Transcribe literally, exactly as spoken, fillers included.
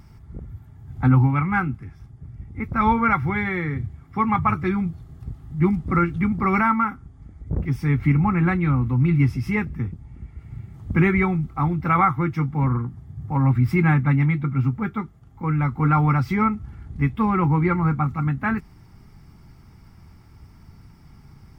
a los gobernantes. Esta obra fue forma parte de un, de un, pro, de un programa que se firmó en el año dos mil diecisiete, previo a un, a un trabajo hecho por, por la Oficina de Planeamiento y Presupuesto, con la colaboración de todos los gobiernos departamentales.